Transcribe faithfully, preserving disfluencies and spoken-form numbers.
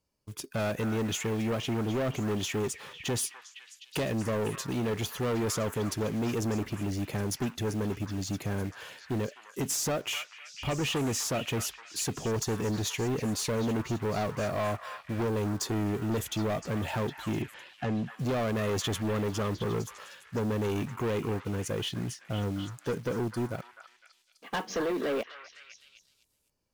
uh, in the industry, or you actually want to work in the industry, it's just get involved, you know, just throw yourself into it, meet as many people as you can, speak to as many people as you can. You know, it's such, publishing is such a supportive industry, and so many people out there are willing to lift you up and help you. And the R N A is just one example of the many great organizations um, that, that all do that. Absolutely.